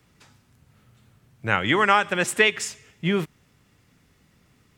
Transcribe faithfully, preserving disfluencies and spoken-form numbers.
Now, you are not the mistakes you've